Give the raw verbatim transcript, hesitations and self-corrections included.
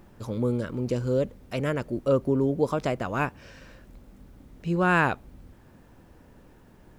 ของมึงอ่ะมึงจะเฮิร์ตไอ้นั่นอ่ะกูเออกูรู้กูเข้าใจแต่ว่าพี่ว่า